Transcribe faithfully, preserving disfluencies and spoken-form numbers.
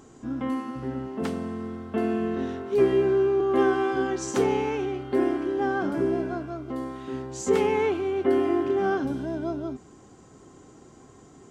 You are sacred love, sacred love.